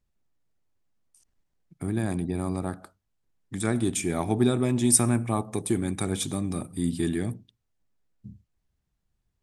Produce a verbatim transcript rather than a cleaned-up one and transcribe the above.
Öyle yani genel olarak güzel geçiyor ya. Hobiler bence insanı hep rahatlatıyor. Mental açıdan da iyi geliyor.